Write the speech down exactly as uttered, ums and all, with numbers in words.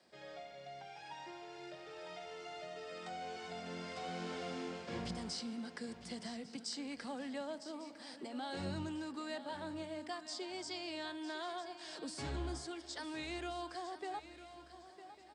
피단치 마 끝에 달빛이 걸려도 내 마음은 누구의 방에 갇히지 않아. 웃음은 술잔 위로 가볍